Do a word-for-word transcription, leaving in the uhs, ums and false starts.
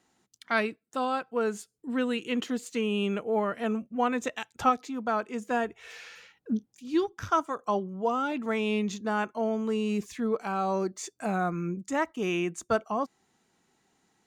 I thought was really interesting or and wanted to a- talk to you about is that you cover a wide range, not only throughout um, decades, but also